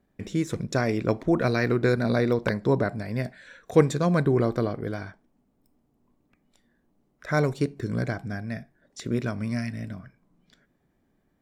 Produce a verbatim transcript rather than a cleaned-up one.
ที่สนใจเราพูดอะไรเราเดินอะไรเราแต่งตัวแบบไหนเนี่ยคนจะต้องมาดูเราตลอดเวลาถ้าเราคิดถึงระดับนั้นเนี่ยชีวิตเราไม่ง่ายแน่นอน